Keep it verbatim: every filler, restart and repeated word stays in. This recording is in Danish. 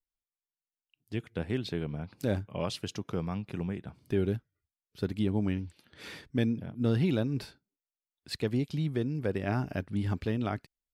Det kan du da helt sikkert mærke. Ja. Og også hvis du kører mange kilometer. Det er jo det. Så det giver god mening. Men ja. Noget helt andet. Skal vi ikke lige vende, hvad det er, at vi har planlagt